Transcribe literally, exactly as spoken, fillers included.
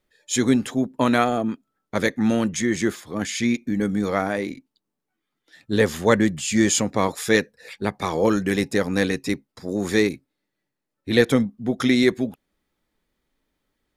Sur une troupe en armes, avec mon Dieu, je franchis une muraille. Les voies de Dieu sont parfaites, la parole de l'Éternel est éprouvée. Il est un bouclier pour